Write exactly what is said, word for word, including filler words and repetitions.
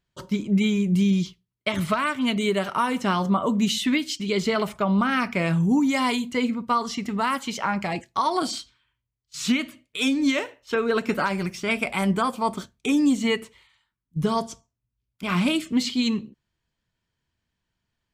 Die, die, die ervaringen die je daaruit haalt, maar ook die switch die jij zelf kan maken. Hoe jij tegen bepaalde situaties aankijkt. Alles zit in je, zo wil ik het eigenlijk zeggen. En dat wat er in je zit, dat ja, heeft misschien